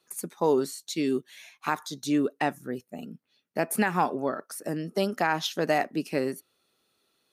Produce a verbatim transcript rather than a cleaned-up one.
supposed to have to do everything. That's not how it works. And thank gosh for that, because